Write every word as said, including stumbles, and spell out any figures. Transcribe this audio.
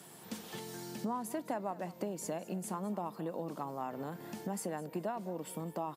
Müasir təbabətdə isə insanın daxili orqanlarını, məsələn, qida borusunun daxili